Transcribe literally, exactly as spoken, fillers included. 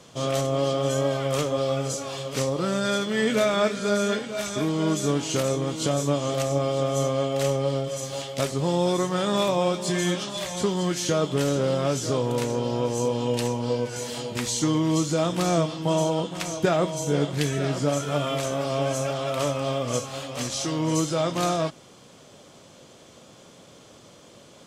داره میلرزه روز و شب چمن، از حرم آتیش تو شب عذاب میسوزم اما دم نمیزنم، میسوزم